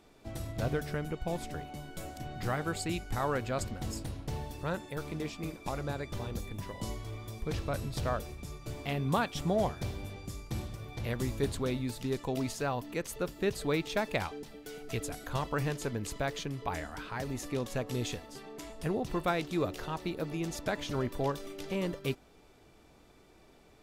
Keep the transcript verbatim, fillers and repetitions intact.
leather-trimmed upholstery, driver seat power adjustments, front air conditioning, automatic climate control, push-button start, and much more. Every Fitzway used vehicle we sell gets the Fitzway checkout. It's a comprehensive inspection by our highly skilled technicians, and we'll provide you a copy of the inspection report and a